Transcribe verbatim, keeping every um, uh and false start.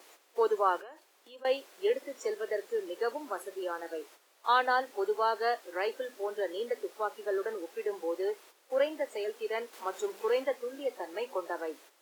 பொதுவாக இவை எடுத்துச் செல்வதற்கு மிகவும் வசதியானவை. ஆனால் பொதுவாக ரைபிள் போன்ற நீண்ட துப்பாக்கிகளுடன் ஒப்பிடும்போது குறைந்த செயல்திறன் மற்றும் குறைந்த துல்லியத்தன்மை கொண்டவை.